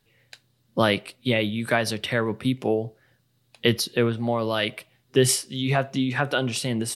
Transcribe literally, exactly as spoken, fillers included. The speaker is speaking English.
like, yeah, you guys are terrible people. It's it was more like this. You have to you have to understand this